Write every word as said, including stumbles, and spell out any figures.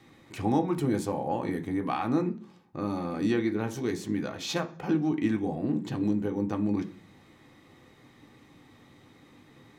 경험을 통해서 예, 굉장히 많은 어, 이야기들을 할 수가 있습니다. 샵 팔구일공 장문 백 원 단문